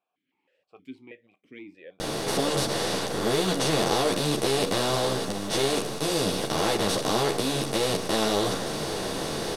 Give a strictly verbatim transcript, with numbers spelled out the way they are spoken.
So this made me crazy. And Real J, R E A L J E. I, that's R E A L